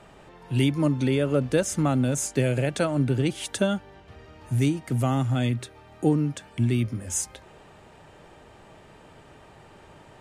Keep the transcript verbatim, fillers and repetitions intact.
Leben und Lehre des Mannes, der Retter und Richter, Weg, Wahrheit und Leben ist.